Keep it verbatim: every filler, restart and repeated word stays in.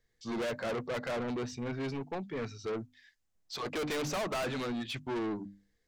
lugar caro pra caramba assim, às vezes não compensa, sabe? Só que eu tenho saudade, mano, de tipo,